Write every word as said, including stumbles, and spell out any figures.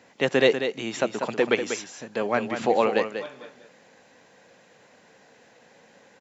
Then after that, he start to contact back his, the one before all of that.